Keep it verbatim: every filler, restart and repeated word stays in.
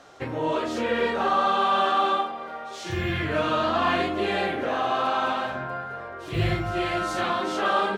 我知道是热爱点燃，天天向上。